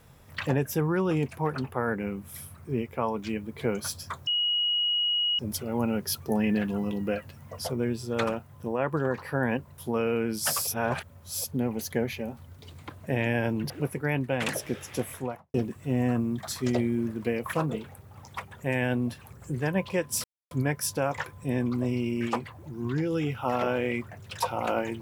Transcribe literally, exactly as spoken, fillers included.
And it's a really important part of the ecology of the coast. And so I want to explain it a little bit. So there's uh, the Labrador Current flows south Nova Scotia, and with the Grand Banks gets deflected into the Bay of Fundy. And then it gets mixed up in the really high tide